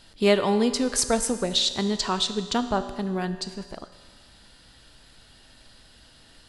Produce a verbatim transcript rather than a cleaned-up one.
He had only to express a wish, and Natasha would jump up and run to fulfill it.